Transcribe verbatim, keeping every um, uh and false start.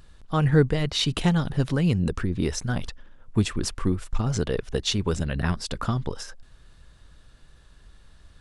On her bed she cannot have lain the previous night, which was proof positive that she was an announced accomplice.